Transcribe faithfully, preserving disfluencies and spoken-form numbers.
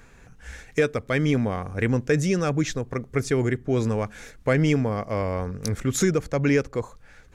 Это помимо ремонтадина обычного противогриппозного, помимо э, инфлюцида в таблетках,